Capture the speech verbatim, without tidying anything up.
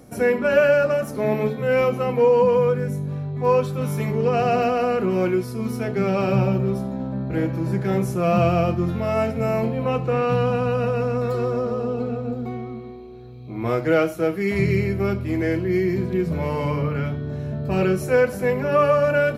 Sem belas como os meus amores, rosto singular, olhos sossegados, pretos e cansados, mas não me matar. Uma graça viva que neles desmora, para ser senhora